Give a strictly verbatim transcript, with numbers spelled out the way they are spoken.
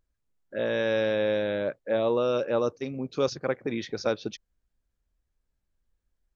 é, ela, ela tem muito essa característica, sabe?